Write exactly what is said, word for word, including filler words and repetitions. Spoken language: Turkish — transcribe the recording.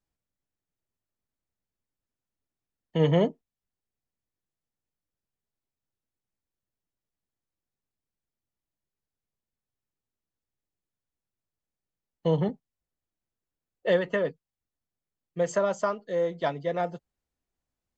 Hı hı. Hı hı. Evet, evet. Mesela sen e, yani genelde